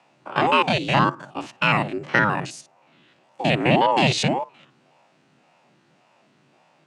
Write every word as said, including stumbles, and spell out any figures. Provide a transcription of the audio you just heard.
on the yoke of iron powers. Illumination